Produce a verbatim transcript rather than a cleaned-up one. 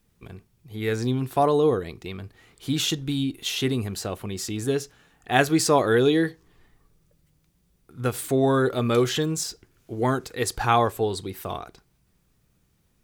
And he hasn't even fought a lower ranked demon. He should be shitting himself when he sees this. As we saw earlier, the four emotions weren't as powerful as we thought.